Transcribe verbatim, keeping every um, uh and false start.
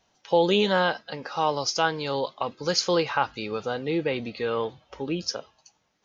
Paulina and Carlos Daniel are blissfully happy with their new baby girl, Polita.